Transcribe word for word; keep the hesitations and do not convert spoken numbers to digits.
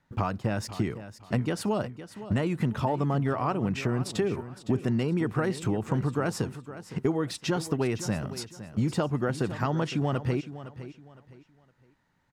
Podcast Q. And guess what? Now you can call them on your auto insurance too with the Name Your Price tool from Progressive. It works just the way it sounds. You tell Progressive how much you want to pay.